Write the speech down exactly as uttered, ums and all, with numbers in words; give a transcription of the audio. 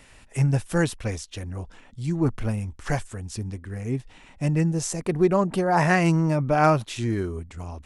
In the first place, General, you were playing preference in the grave, and in the second we don't care a hang about you, drawled